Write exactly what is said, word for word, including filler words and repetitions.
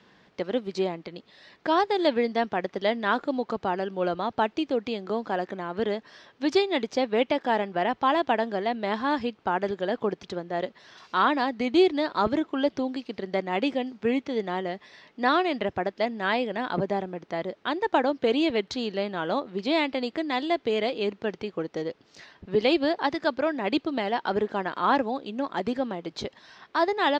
ఎవரு விஜய் ஆண்டனி. காதல்ல விழுந்தேன் படத்துல நாக்குமுக்க பாடல் மூலமா பட்டி தொட்டி எங்கும் கலக்குன அவரு விஜய் நடிச்ச வேட்டைக்காரன் வர பல படங்கள்ல மெகா ஹிட் பாடல்களை கொடுத்துட்டு வந்தாரு. ஆனா திடீர்னு அவருக்குள்ள தூங்கிக்கிட்டு இருந்த நடிகன் விழித்ததுனால நான் என்ற படத்துல நாயகனா அவதாரம் எடுத்தாரு. அந்த படம் பெரிய வெற்றி இல்லைனாலும் விஜய் ஆண்டனிக்கு நல்ல பேரை ஏற்படுத்தி கொடுத்தது. விளைவு அதுக்கப்புறம் நடிப்பு மேல அவருக்கான ஆர்வம் இன்னும் அதிகமாயிடுச்சு. அதனால